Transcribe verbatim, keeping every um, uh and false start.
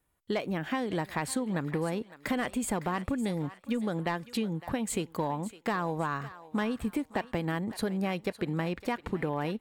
และยังให้ราคาสูงนำด้วยขณะที่ชาวบ้านผู้หนึ่งอยู่เมืองดางจึงแขวงเสกองกล่าวว่าไม้ที่ทึกตัดไปนั้นส่วนใหญ่จะเป็นไม้จากผู้ดอย